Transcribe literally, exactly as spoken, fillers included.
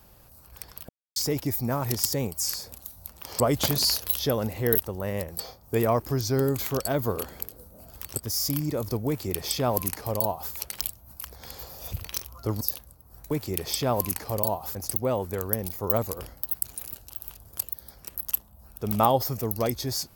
forsaketh not his saints. Righteous shall inherit the land. They are preserved forever, but the seed of the wicked shall be cut off. The wicked shall be cut off, and dwell therein forever. The mouth of the righteous